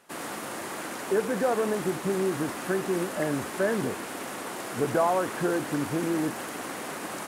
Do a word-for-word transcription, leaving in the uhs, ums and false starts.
If the government continues its shrinking and spending, the dollar could continue its